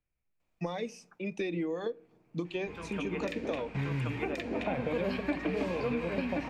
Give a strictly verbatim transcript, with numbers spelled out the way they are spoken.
mais interior do que sentido capital. Ah, então deve ter passado, deve ter